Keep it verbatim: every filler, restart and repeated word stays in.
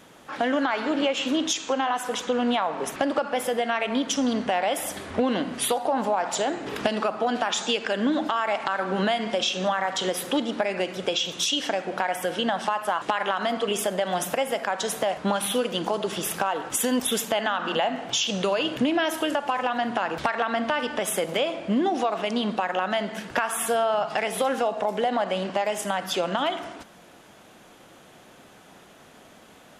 în luna iulie și nici până la sfârșitul lunii august. Pentru că P S D n-are niciun interes, unu, să o convoace, pentru că Ponta știe că nu are argumente și nu are acele studii pregătite și cifre cu care să vină în fața Parlamentului să demonstreze că aceste măsuri din codul fiscal sunt sustenabile. Și doi, nu-i mai ascultă parlamentarii. Parlamentarii P S D nu vor veni în Parlament ca să rezolve o problemă de interes național,